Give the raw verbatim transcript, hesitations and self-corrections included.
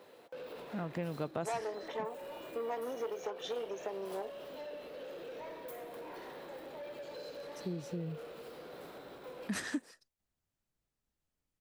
Ah, ok, no capaz. Là, le clan humanise les objets et les animaux. Sí, sí.